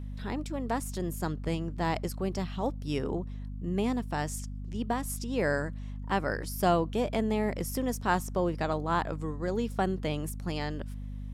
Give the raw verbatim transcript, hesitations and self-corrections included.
time to invest in something that is going to help you manifest the best year ever. So get in there as soon as possible. We've got a lot of really fun things planned